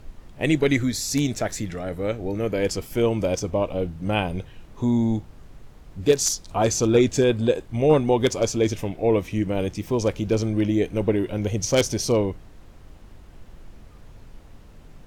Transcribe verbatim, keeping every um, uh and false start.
Anybody who's seen Taxi Driver will know that it's a film that's about a man who gets isolated, more and more gets isolated from all of humanity, feels like he doesn't really, nobody, and he decides to so